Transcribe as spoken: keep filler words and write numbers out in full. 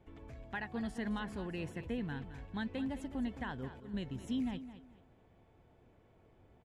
Para conocer más sobre este tema, manténgase conectado con Medicina y